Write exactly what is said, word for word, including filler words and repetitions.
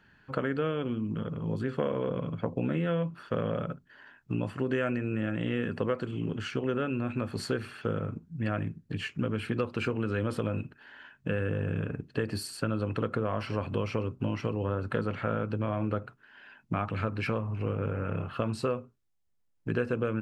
عليه ده الوظيفة حكومية، فالمفروض يعني إن يعني إيه طبيعة الشغل ده، إن إحنا في الصيف آه، يعني مش- ما بقاش فيه ضغط شغل زي مثلا آه، بداية السنة زي ما قلت لك كده عشرة حداشر اتناشر وهكذا لحد ما عندك معاك لحد شهر آه، خمسة. بداية بقى من